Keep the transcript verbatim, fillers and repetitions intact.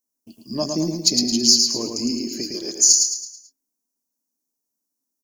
Nothing changes for the favorites.